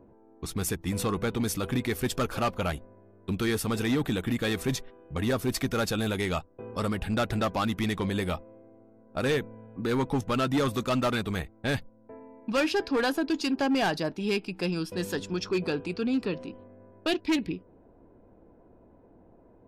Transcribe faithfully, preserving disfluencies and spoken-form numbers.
उसमें से तीन सौ रुपए तुम इस लकड़ी के फ्रिज पर खराब कराई। तुम तो ये समझ रही हो कि लकड़ी का ये फ्रिज बढ़िया फ्रिज की तरह चलने लगेगा और हमें ठंडा ठंडा पानी पीने को मिलेगा। अरे बेवकूफ बना दिया उस दुकानदार ने तुम्हें, हैं? वर्षा थोड़ा सा तो चिंता में आ जाती है कि कहीं उसने सचमुच कोई गलती तो नहीं कर दी, पर फिर भी